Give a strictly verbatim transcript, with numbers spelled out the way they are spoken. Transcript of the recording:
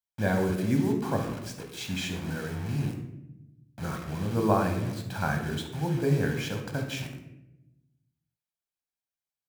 Now if you will promise that she shall marry me, not one of the lions, tigers, or bears shall touch you."